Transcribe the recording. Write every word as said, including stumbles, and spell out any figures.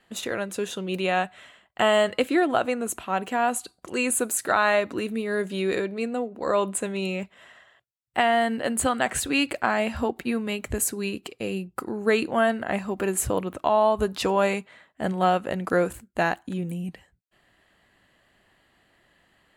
share it on social media. And if you're loving this podcast, please subscribe, leave me a review. It would mean the world to me. And until next week, I hope you make this week a great one. I hope it is filled with all the joy and love and growth that you need.